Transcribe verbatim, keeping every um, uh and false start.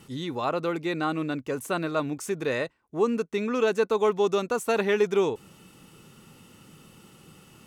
ಈ ವಾರದೊಳ್ಗೆ ನಾನು ನನ್ ಕೆಲ್ಸನೆಲ್ಲ ಮುಗ್ಸಿದ್ರೆ ಒಂದ್ ತಿಂಗ್ಳು ರಜೆ ತಗೊಳ್ಬೋದು ಅಂತ ಸರ್ ಹೇಳಿದ್ರು!